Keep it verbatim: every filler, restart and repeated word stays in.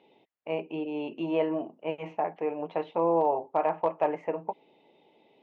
Eh, y, y el, exacto, el muchacho para fortalecer un poco